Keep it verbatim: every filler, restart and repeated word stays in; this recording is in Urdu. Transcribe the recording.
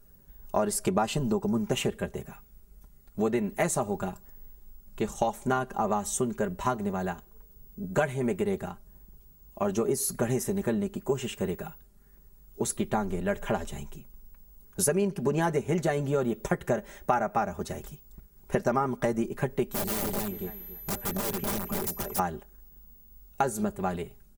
اور اس کے باشندوں کو منتشر کر دے گا۔ وہ دن ایسا ہوگا کہ خوفناک آواز سن کر بھاگنے والا گڑھے میں گرے گا، اور جو اس گڑھے سے نکلنے کی کوشش کرے گا اس کی ٹانگیں لڑکھڑا جائیں گی، زمین کی بنیادیں ہل جائیں گی اور یہ پھٹ کر پارا پارا ہو جائے گی۔ پھر تمام قیدی اکٹھے کیے جائیں گے، عظمت والے